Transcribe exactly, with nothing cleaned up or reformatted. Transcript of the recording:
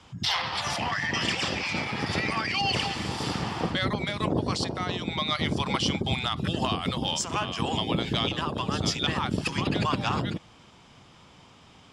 Pero meron po kasi tayong mga informasyon pong nakuha, ano ho? Sa radyo, uh, inaabangan si Ben tuwing umaga.